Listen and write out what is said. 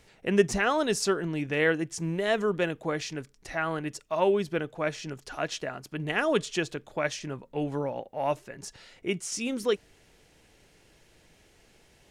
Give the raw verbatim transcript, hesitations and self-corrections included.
And the talent is certainly there. It's never been a question of talent. It's always been a question of touchdowns. But now it's just a question of overall offense. It seems like